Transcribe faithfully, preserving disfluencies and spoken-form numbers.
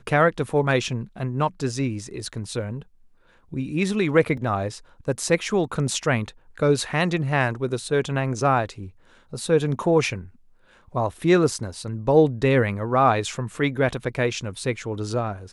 character formation and not disease is concerned, we easily recognize that sexual constraint goes hand in hand with a certain anxiety, a certain caution, while fearlessness and bold daring arise from free gratification of sexual desires.